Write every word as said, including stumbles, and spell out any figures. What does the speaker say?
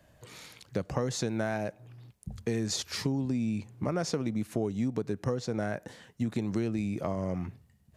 the person that is truly, not necessarily before you, but the person that you can really um,